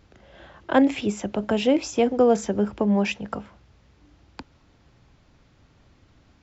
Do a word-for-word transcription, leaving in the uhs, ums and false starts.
анфиса покажи всех голосовых помощников